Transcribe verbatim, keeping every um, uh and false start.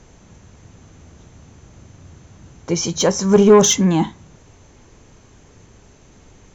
Ты сейчас врешь мне.